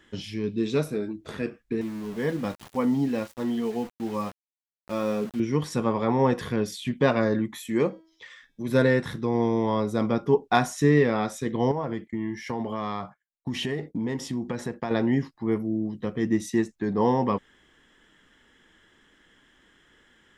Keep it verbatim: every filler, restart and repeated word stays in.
Je, déjà, c'est une très belle nouvelle. Bah, trois mille à cinq mille euros pour euh, euh, deux jours, ça va vraiment être super euh, luxueux. Vous allez être dans un bateau assez, assez grand avec une chambre à coucher. Même si vous passez pas la nuit, vous pouvez vous taper des siestes dedans. Bah,